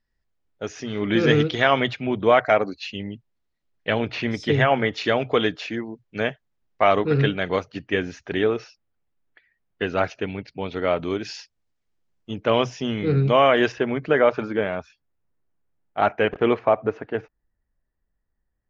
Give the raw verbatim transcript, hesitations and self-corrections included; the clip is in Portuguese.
Assim, o Luiz Henrique Uhum, realmente mudou a cara do time. É um time que sim. realmente é um coletivo, né? Parou com aquele Uhum, negócio de ter as estrelas, apesar de ter muitos bons jogadores. Então, assim, uhum, nó, ia ser muito legal se eles ganhassem. Até pelo fato dessa questão.